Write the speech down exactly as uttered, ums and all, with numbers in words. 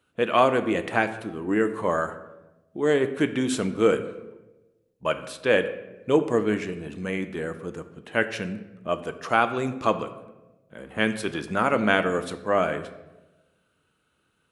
It ought to be attached to the rear car, where it could do some good. But instead, no provision is made there for the protection of the traveling public, and hence it is not a matter of surprise